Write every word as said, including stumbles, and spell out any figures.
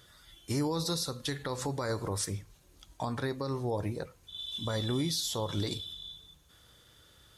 He was the subject of a biography, "Honorable Warrior", by Louis Sorel.